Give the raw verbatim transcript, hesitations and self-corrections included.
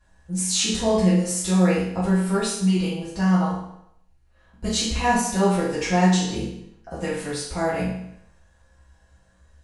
She told him the story of her first meeting with Donal, but she passed over the tragedy of their first parting.